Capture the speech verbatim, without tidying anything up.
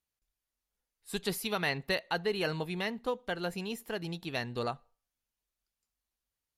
Successivamente aderì al movimento per la sinistra di Nichi Vendola.